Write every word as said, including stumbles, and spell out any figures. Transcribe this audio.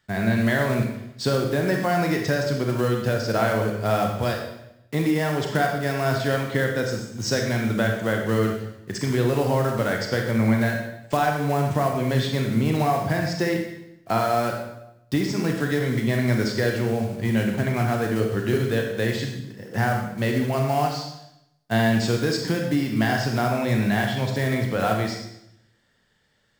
And then Maryland. So then they finally get tested with a road test at Iowa. Uh, but Indiana was crap again last year. I don't care if that's the second end of the back-to-back road. It's going to be a little harder, but I expect them to win that. Five and one, probably Michigan. Meanwhile, Penn State, uh, decently forgiving beginning of the schedule. You know, depending on how they do at Purdue, they, they should have maybe one loss. And so this could be massive, not only in the national standings, but obviously